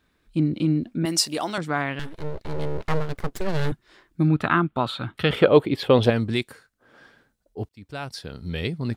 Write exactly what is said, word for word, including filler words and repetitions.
in, in mensen die anders waren, in, in andere culturen, me moeten aanpassen. Kreeg je ook iets van zijn blik op die plaatsen mee? Want ik